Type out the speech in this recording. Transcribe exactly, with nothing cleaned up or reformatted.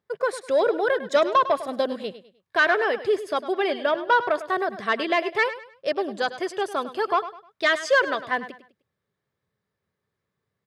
Store ମୋର ଜମା ପସନ୍ଦ ନୁହେଁ, କାରଣ ଏଠି ସବୁବେଳେ ଲମ୍ବା ପ୍ରସ୍ଥାନ ଧାଡ଼ି ଲାଗିଥାଏ ଏବଂ ଯଥେଷ୍ଟ ସଂଖ୍ୟକ କ୍ୟାସିୟର ନଥାନ୍ତି।